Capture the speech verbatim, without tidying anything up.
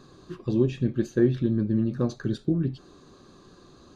озвученный представителями Доминиканской Республики.